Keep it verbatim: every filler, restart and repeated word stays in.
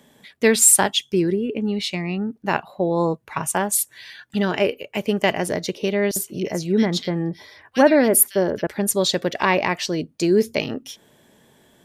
There's such beauty in you sharing that whole process. You know, I, I think that as educators, you, as you mentioned, whether it's the, the principalship, which I actually do think